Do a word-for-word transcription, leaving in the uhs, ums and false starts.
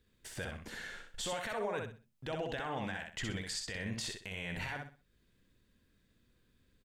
them. So I kind of want to double down on that to an extent and have